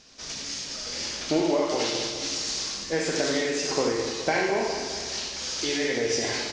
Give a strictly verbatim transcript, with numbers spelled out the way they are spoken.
Muy guapo. Este también es hijo de tango y de Grecia.